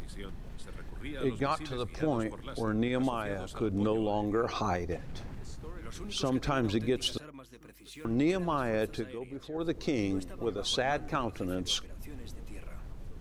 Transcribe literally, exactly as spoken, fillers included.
It got to the point where Nehemiah could no longer hide it. Sometimes it gets to Nehemiah to go before the king with a sad countenance.